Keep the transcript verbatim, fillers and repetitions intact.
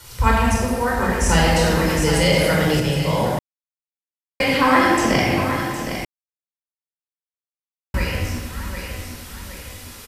podcast before. We're excited to revisit from a new angle. And how are you today?